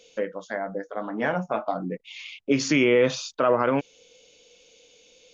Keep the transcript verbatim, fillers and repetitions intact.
o sea, desde la mañana hasta la tarde. Y si es trabajar en un